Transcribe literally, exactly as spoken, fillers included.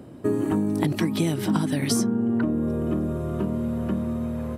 and forgive others.